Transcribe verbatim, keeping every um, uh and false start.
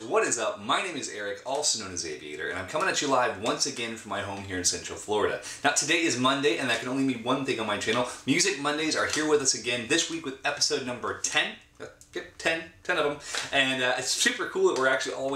What is up? My name is Eric, also known as Aviator, and I'm coming at you live once again from my home here in Central Florida. Now today is Monday, and that can only mean one thing on my channel. Music Mondays are here with us again this week with episode number ten. ten, ten of them, and uh, it's super cool that we're actually all